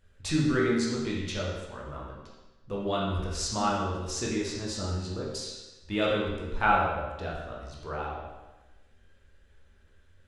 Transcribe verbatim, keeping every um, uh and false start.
Two brigands looked at each other for a moment, the one with a smile of lasciviousness on his lips, the other with the pallor of death on his brow.